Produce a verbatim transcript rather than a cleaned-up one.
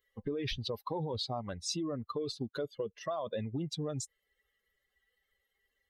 populations of coho salmon, sea run, coastal cutthroat trout, and winter run